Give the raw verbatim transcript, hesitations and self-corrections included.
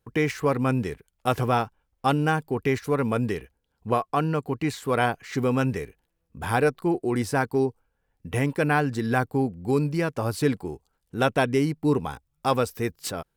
कोटेश्वर मन्दिर अथवा अन्नाकोटेश्वर मन्दिर वा अन्नकोटीश्वरा शिव मन्दिर भारतको ओडिसाको ढेङ्कनाल जिल्लाको गोन्दिया तहसिलको लतादेईपुरमा अवस्थित छ।